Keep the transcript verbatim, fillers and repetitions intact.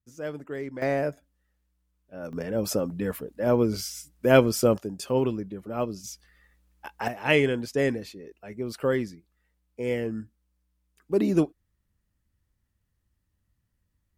seventh grade math. Uh, man, that was something different. That was that was something totally different. I was, I, I didn't understand that shit. Like, it was crazy. And, but either